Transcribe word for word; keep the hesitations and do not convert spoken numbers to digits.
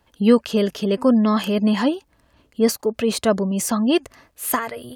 यो खेल खेलेको नहेर्ने है। यसको पृष्ठभूमि सङ्गीत साह्रै